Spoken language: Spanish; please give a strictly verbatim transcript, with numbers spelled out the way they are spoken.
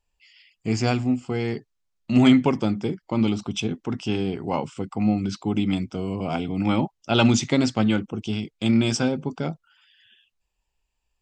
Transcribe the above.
Ese álbum fue muy importante cuando lo escuché porque, wow, fue como un descubrimiento, algo nuevo, a la música en español, porque en esa época